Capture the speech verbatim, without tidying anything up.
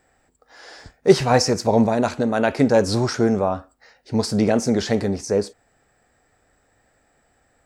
Ich weiß jetzt, warum Weihnachten in meiner Kindheit so schön war. Ich musste die ganzen Geschenke nicht selbst